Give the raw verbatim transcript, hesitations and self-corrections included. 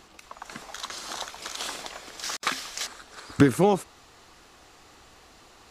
Before